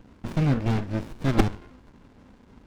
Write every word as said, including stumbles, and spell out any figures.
Для